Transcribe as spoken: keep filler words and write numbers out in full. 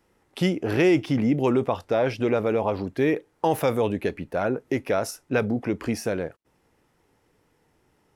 qui rééquilibre le partage de la valeur ajoutée en faveur du capital et casse la boucle prix-salaire.